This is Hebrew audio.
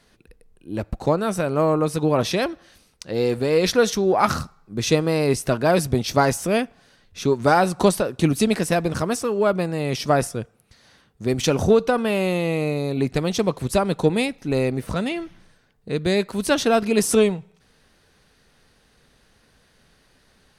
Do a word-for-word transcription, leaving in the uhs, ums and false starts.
לפקונס, אני לא, לא סגור על השם, ויש לו איזשהו אח בשם סטרגיוס בן שבע עשרה, ואז קוסטה, כאילו צימקס היה בן חמש עשרה, הוא היה בן שבע עשרה. והם שלחו אותם להתאמן שם בקבוצה המקומית, למבחנים, בקבוצה של עד גיל עשרים.